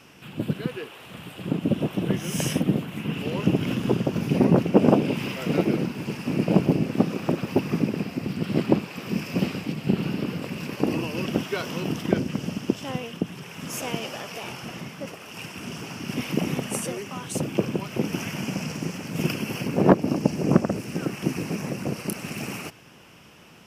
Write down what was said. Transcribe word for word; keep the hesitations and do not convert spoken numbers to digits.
Good. Very good. More. Alright, that's it. Hold on, hold what you got, hold what you got. Sorry. Sorry about that. That's so awesome.